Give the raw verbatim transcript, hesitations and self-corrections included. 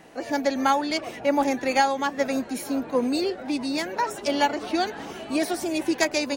Región del Maule hemos entregado más de veinticinco mil viviendas en la región y eso significa que hay